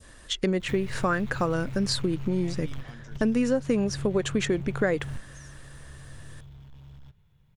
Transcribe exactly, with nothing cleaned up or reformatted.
Imagery, fine colour and sweet music, and these are things for which we should be grateful.